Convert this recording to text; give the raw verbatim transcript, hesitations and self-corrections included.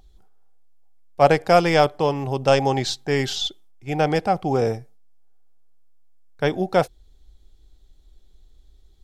Parekaliau ton ho daimonisteis hina metatue. Kai uka